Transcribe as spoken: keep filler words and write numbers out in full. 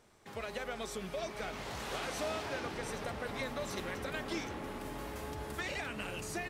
Por allá vemos un volcán. Paso de lo que se está perdiendo si no están aquí. ¡Vean al centro!